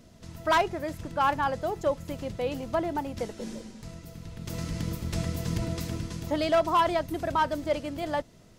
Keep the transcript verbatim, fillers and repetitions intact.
Flight risk కారణాలతో చోక్సీకి bail ఇవ్వలేమని తెలిపింది. ఢిల్లీలో భారీ అగ్ని ప్రమాదం జరిగింది.